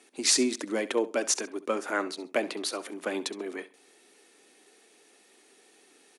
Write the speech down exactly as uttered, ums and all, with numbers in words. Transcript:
He seized the great old bedstead with both hands and bent himself in vain to move it.